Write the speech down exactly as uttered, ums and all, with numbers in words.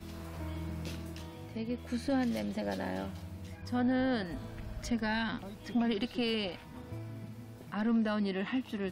되게 구수한 냄새가 나요. 저는 제가 정말 이렇게 아름다운 일을 할 줄을